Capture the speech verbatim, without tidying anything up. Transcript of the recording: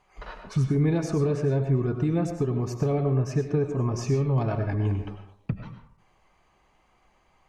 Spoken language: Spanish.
Sus primeras obras eran figurativas, pero mostraban una cierta deformación o alargamiento.